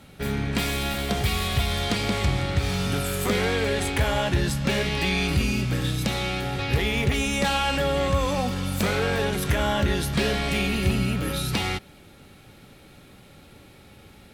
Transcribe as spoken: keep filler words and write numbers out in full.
The first God is the deepest. Baby, I know. First God is the deepest.